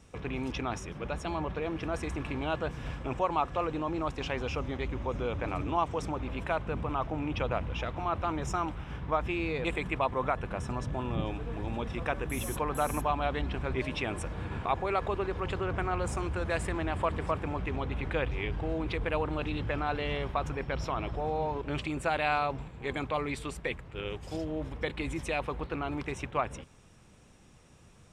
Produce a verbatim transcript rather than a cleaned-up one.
Mărturie mincinoase. Vă dați seama, mărturia mincinoasă este incriminată în forma actuală din o mie nouă sute șaizeci și opt din vechiul cod penal. Nu a fost modificată până acum niciodată. Și acum Tamnesam va fi efectiv abrogată, ca să nu spun modificată pe aici pe acolo, dar nu va mai avea niciun fel de eficiență. Apoi la codul de procedură penală sunt de asemenea foarte, foarte multe modificări, cu începerea urmăririi penale față de persoană, cu înștiințarea eventualului suspect, cu percheziția făcută în anumite situații.